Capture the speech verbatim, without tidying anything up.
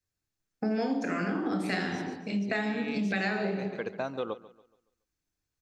Un monstruo, ¿no? O sea, es tan Sí, sí, sí, imparable. despertándolo.